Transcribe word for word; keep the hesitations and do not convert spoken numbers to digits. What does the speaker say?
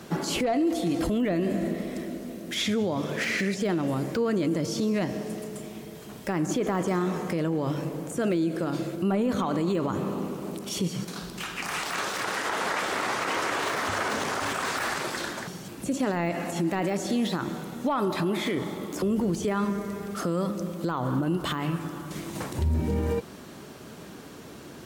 全体同仁使我实现了我多年的心愿。感谢大家给了我这么一个美好的夜晚，谢谢。接下来，请大家欣赏《望城市从故乡》和《老门牌》。